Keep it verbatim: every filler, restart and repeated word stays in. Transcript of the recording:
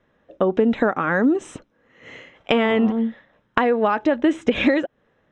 opened her arms. And Aww. I walked up the stairs.